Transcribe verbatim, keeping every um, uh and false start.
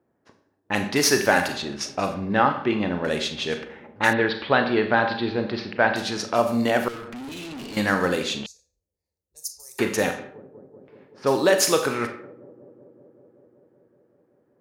and disadvantages of not being in a relationship, and there's plenty of advantages and disadvantages of never being in a relationship. Let's break it down. So let's look at it